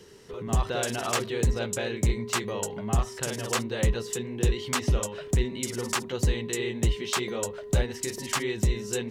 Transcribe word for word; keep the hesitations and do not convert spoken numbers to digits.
Macht eine Audio in sein Bell gegen T-Bow. Machst keine Runde, ey, das finde ich mies low. Bin evil und gut aussehend, ähnlich wie Shigo. Deine Skills nicht real, sie sind